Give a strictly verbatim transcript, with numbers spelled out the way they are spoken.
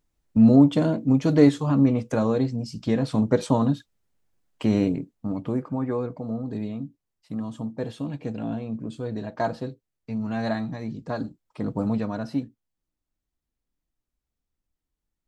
Mucha- muchos de esos administradores ni siquiera son personas que, como tú y como yo, del común, de bien, sino son personas que trabajan incluso desde la cárcel en una granja digital, que lo podemos llamar así.